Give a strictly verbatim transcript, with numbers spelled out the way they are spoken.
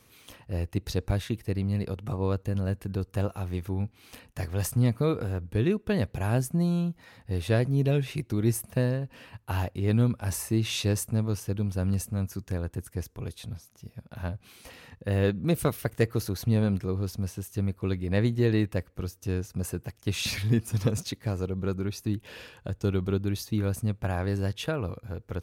ty přepaši, který měli odbavovat ten let do Tel Avivu, tak vlastně jako byli úplně prázdní, žádní další turisté a jenom asi šest nebo sedm zaměstnanců té letecké společnosti. A my fakt jako s úsměvem, dlouho jsme se s těmi kolegy neviděli, tak prostě jsme se tak těšili, co nás čeká za dobrodružství. A to dobrodružství vlastně právě začalo,